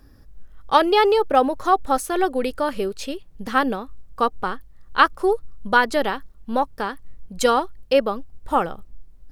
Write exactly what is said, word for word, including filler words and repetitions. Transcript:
ଅନ୍ୟାନ୍ୟ ପ୍ରମୁଖ ଫସଲଗୁଡ଼ିକ ହେଉଛି ଧାନ, କପା, ଆଖୁ, ବାଜରା, ମକା, ଯଅ ଏବଂ ଫଳ ।